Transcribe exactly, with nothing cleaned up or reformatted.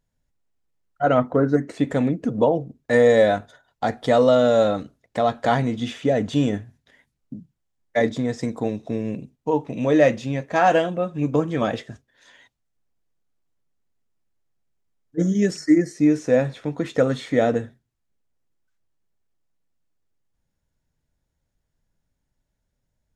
Cara, uma coisa que fica muito bom é aquela, aquela carne desfiadinha, desfiadinha assim com, com, pô, com molhadinha. Caramba, muito bom demais, cara. Isso, isso, isso, é. Tipo uma costela desfiada.